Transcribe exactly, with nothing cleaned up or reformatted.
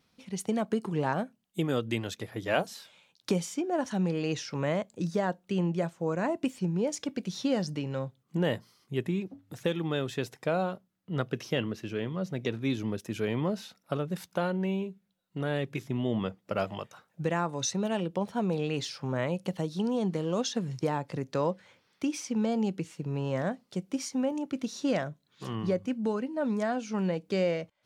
Χριστίνα Πίκουλα. Είμαι ο Ντίνος Κεχαγιάς. Και σήμερα θα μιλήσουμε για την διαφορά επιθυμίας και επιτυχίας, Ντίνο. Ναι, γιατί θέλουμε ουσιαστικά να πετυχαίνουμε στη ζωή μας, να κερδίζουμε στη ζωή μας, αλλά δεν φτάνει να επιθυμούμε πράγματα. Μπράβο, σήμερα λοιπόν θα μιλήσουμε και θα γίνει εντελώς ευδιάκριτο τι σημαίνει επιθυμία και τι σημαίνει επιτυχία. Mm. Γιατί μπορεί να μοιάζουν και